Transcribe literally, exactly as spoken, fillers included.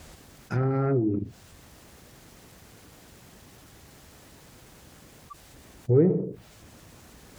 Ah oui. Oui.